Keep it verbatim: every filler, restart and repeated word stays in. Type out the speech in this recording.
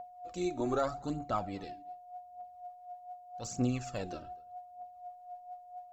کی گمراہ کن تعبیریں، تصنیف حیدر۔